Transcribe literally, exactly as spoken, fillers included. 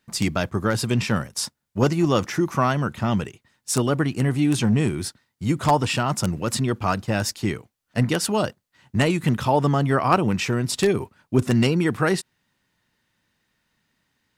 To you by Progressive Insurance. Whether you love true crime or comedy, celebrity interviews or news, you call the shots on what's in your podcast queue. And guess what? Now you can call them on your auto insurance too with the Name Your Price.